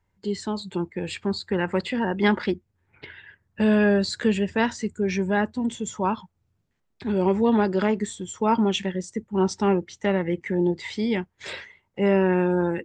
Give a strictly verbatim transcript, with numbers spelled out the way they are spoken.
d'essence, donc heu, je pense que la voiture, elle a bien pris. Heu, ce que je vais faire, c'est que je vais attendre ce soir. Heu, envoie-moi Greg ce soir. Moi, je vais rester pour l'instant à l'hôpital avec, heu, notre fille. Heu